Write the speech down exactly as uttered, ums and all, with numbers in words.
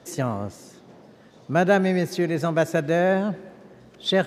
Science. Madame et Messieurs les ambassadeurs, chers